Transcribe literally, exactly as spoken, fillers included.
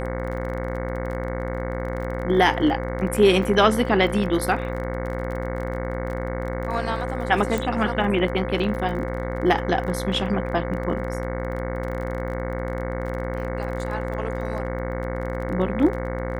لا لا، انتي انتي ده قصدك على ديدو صح؟ هو انا عامه ما لا ما شفتش كانش احمد اصلا. فهمي، ده كان كريم فهمي. لا لا بس مش احمد فهمي خالص لا مش عارفه، غلب حمار. برضو